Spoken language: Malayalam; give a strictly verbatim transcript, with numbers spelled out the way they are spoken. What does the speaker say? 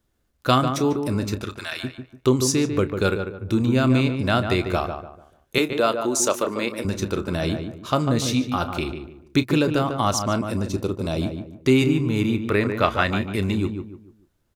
കാംചോർ എന്ന ചിത്രത്തിനായി തുംസെ ബഡ്കർ ദുനിയാ മേ നാ ദേഖാ, ഏക് ഡാകു സഫർ മേ എന്ന ചിത്രത്തിനായി ഹം നശി ആകെ, പിഘലതാ ആസ്മാൻ എന്ന ചിത്രത്തിനായി തേരി മേരി പ്രേം കഹാനി എന്നീ